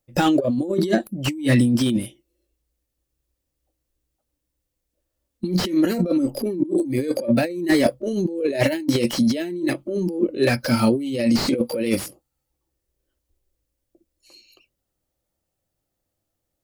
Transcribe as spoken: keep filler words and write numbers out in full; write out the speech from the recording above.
pangwa moja juu ya lingine. Mche mraba mwekundu umewekwa baina ya umbo la rangi ya kijani na umbo la kahawia lisilokolevu.